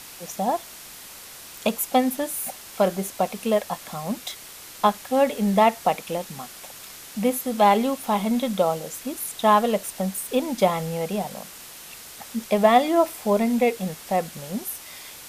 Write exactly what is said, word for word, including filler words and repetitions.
Those are expenses for this particular account occurred in that particular month. This value five hundred dollars is travel expense in January alone. A value of four hundred in Feb means